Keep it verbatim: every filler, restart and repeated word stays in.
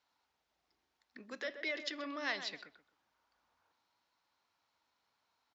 гутоперчивый мальчик